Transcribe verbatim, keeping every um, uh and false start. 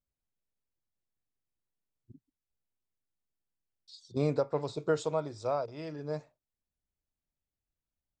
Sim, dá para você personalizar ele, né?